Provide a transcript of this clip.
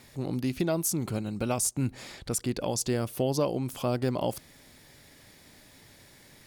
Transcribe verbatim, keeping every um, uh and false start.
um die Finanzen können belasten. Das geht aus der Forsa-Umfrage im Auftrag